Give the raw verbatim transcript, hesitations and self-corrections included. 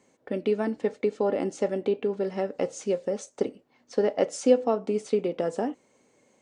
twenty-one, fifty-four and seventy-two will have H C F S three. So the H C F of these three data are